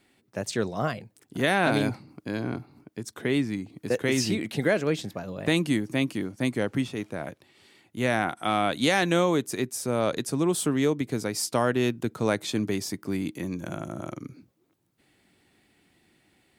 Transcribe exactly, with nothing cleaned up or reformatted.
that's your line. Yeah. I mean, yeah. It's crazy. It's crazy. It's Congratulations, by the way. Thank you. Thank you. Thank you. I appreciate that. Yeah. Uh, yeah, no, it's, it's, uh, it's a little surreal because I started the collection basically in, um,